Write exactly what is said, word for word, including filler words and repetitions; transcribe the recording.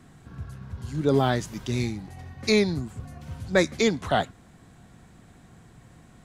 utilize the game in like in practice.